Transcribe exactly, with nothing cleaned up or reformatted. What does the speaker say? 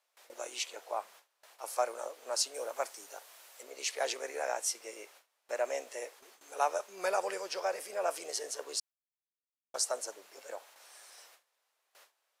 da Ischia qua a fare una, una signora partita, e mi dispiace per i ragazzi che veramente me la, me la volevo giocare fino alla fine senza questo, abbastanza dubbio però.